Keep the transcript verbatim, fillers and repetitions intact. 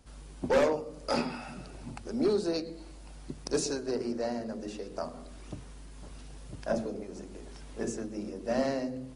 Well, the music, this is the Adhan of the Shaitan. That's what music is. This is the Adhan